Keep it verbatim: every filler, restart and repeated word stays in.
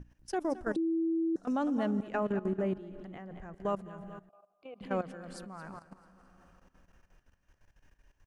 Several persons, among them the elderly lady and Anna Pavlovna, did, however, smile.